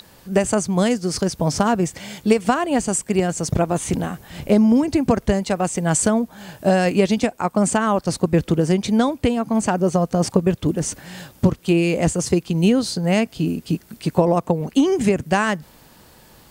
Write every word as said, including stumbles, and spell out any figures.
dessas mães, dos responsáveis, levarem essas crianças para vacinar. É muito importante a vacinação uh, e a gente alcançar altas coberturas. A gente não tem alcançado as altas coberturas, porque essas fake news, né, que, que, que colocam inverdade,